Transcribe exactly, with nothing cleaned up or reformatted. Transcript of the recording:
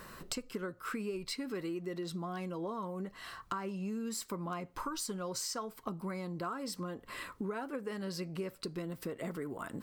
particular creativity that is mine alone, I use for my personal self-aggrandizement rather than as a gift to benefit everyone.